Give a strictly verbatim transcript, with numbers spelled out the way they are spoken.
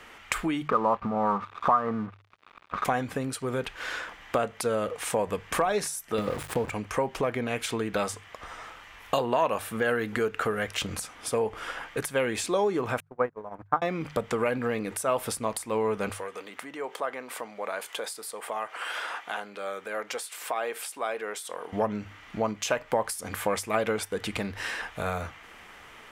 tweak a lot more fine fine things with it. But uh, for the price, the Photon Pro plugin actually does a lot of very good corrections. So it's very slow, you'll have to wait a long time, but the rendering itself is not slower than for the Neat Video plugin from what I've tested so far. And uh, there are just five sliders or one one checkbox and four sliders that you can uh,